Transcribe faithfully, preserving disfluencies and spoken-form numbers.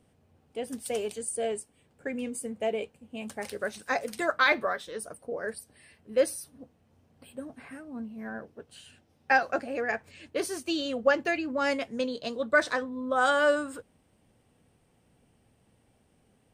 It doesn't say, it just says premium synthetic handcrafted brushes. I, they're eye brushes, of course. This, they don't have on here, which, oh, okay, here we go. This is the one thirty-one mini angled brush. I love